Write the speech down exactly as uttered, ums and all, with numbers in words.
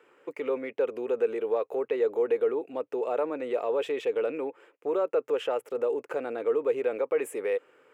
Kilometre ದೂರದಲ್ಲಿರುವ ಕೋಟೆಯ ಗೋಡೆಗಳು ಮತ್ತು ಅರಮನೆಯ ಅವಶೇಷಗಳನ್ನು ಪುರಾತತ್ವಶಾಸ್ತ್ರದ ಉತ್ಖನನಗಳು ಬಹಿರಂಗಪಡಿಸಿವೆ.